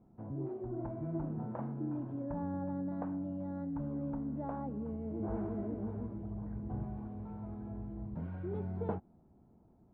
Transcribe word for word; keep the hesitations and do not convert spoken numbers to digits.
Nikilala nania nilinzaye.